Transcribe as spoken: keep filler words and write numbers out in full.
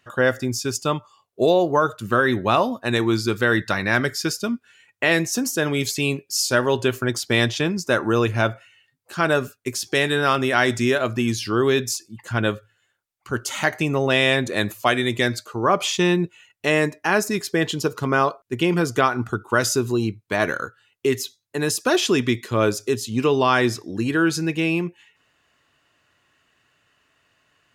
crafting system all worked very well, and it was a very dynamic system. And since then, we've seen several different expansions that really have kind of expanded on the idea of these druids kind of protecting the land and fighting against corruption. And as the expansions have come out, the game has gotten progressively better. It's and especially because it's utilized leaders in the game.